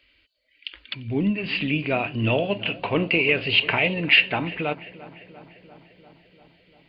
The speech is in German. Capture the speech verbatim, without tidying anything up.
Bundesliga Nord konnte er sich keinen Stammplatz